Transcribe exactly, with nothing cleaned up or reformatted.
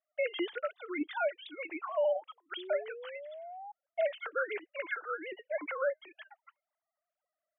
Ages of three types may be called, respectively, extroverted, introverted, and directed.